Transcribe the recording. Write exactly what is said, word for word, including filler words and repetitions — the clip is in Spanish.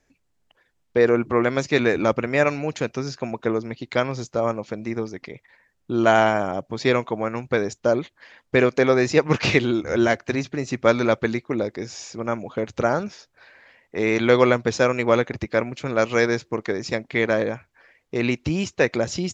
pero el problema es que le- la premiaron mucho, entonces como que los mexicanos estaban ofendidos de que la pusieron como en un pedestal, pero te lo decía porque el- la actriz principal de la película, que es una mujer trans, eh, luego la empezaron igual a criticar mucho en las redes porque decían que era elitista y clasista.